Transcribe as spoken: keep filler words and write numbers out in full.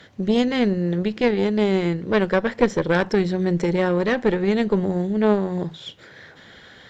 Vienen, vi que vienen, bueno, capaz que hace rato y yo me enteré ahora, pero vienen como unos,